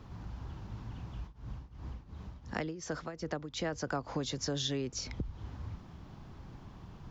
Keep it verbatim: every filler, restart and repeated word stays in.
алиса хватит обучаться как хочется жить